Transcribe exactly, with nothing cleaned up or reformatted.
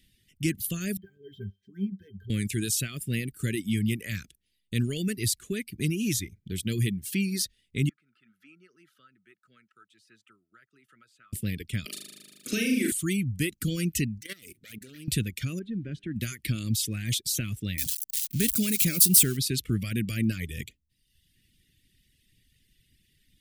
Get five dollars of free Bitcoin through the Southland Credit Union app. Enrollment is quick and easy. There's no hidden fees, and you can conveniently fund Bitcoin purchases directly from a Southland account. Claim your free Bitcoin today by going to thecollegeinvestor.com slash Southland. Bitcoin accounts and services provided by NYDIG.